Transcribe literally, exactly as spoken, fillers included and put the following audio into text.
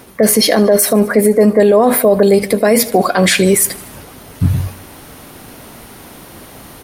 das sich an das von Präsident Delors vorgelegte Weißbuch anschließt.